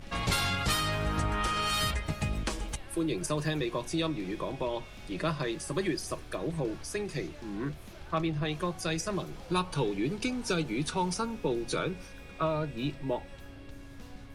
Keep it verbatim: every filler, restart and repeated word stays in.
歡迎收聽美國之音粵語廣播，而家係十一月十九號星期五，下面係國際新聞。立陶宛經濟與創新部長阿爾莫